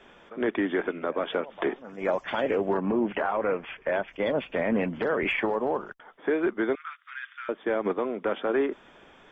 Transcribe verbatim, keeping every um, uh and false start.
netiijahana başarttı. The Al-Qaeda were moved out of Afghanistan in very short order. Siz bizim Afganistan'ın daşarı